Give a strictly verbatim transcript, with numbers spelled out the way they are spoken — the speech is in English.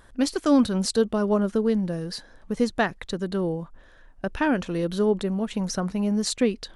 Mister Thornton stood by one of the windows, with his back to the door, apparently absorbed in watching something in the street.